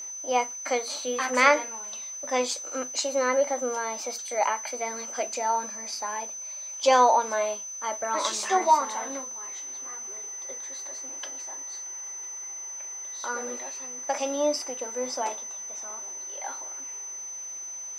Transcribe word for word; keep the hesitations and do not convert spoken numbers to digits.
Yeah, because she's mad. Because she's mad because my sister accidentally put gel on her side. Gel on my eyebrow. But she still wants it. I don't know why she's mad, but it just doesn't make any sense. It um, really doesn't. But can you scooch over so I can take this off? Yeah, hold on.